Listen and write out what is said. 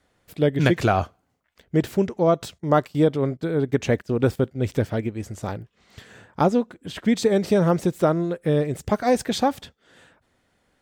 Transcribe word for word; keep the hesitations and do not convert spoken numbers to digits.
geschickt. Na klar. Mit Fundort markiert und äh, gecheckt. So, das wird nicht der Fall gewesen sein. Also Quietscheentchen haben es jetzt dann äh, ins Packeis geschafft.